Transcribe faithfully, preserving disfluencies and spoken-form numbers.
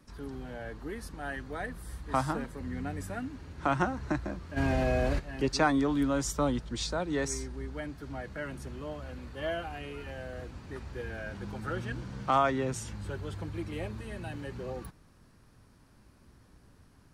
To uh, Greece, my wife is uh, from Yunanistan. uh, Geçen yıl Yunanistan'a gitmişler. Yes. We, we went to my parents-in-law, and there I uh, did the, the conversion. Ah, yes. So it was completely empty, and I made the whole.